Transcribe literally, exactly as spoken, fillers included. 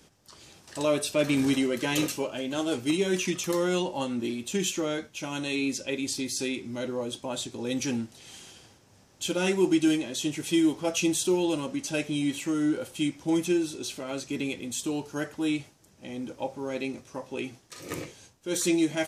Hello, it's Fabian with you again for another video tutorial on the two-stroke Chinese eighty c c motorised bicycle engine. Today we'll be doing a centrifugal clutch install, and I'll be taking you through a few pointers as far as getting it installed correctly and operating properly. First thing you have